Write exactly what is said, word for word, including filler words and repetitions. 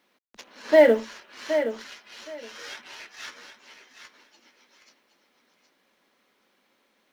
Cero, cero, cero.